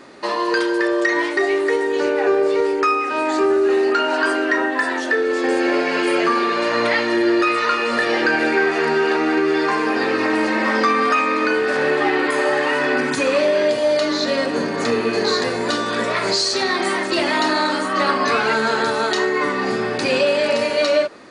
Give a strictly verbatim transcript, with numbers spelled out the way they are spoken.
Счастье.